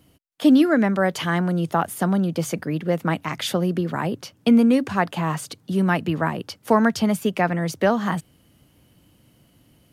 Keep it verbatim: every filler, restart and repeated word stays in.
Can you remember a time when you thought someone you disagreed with might actually be right? In the new podcast, You Might Be Right, former Tennessee Governors Bill Haslam